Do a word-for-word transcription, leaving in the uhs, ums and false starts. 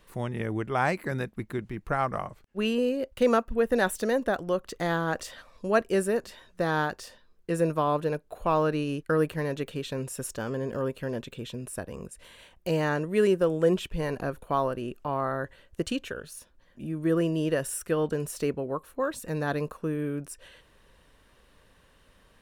California would like and that we could be proud of? We came up with an estimate that looked at what is it that is involved in a quality early care and education system and in early care and education settings. And really the linchpin of quality are the teachers. You really need a skilled and stable workforce, and that includes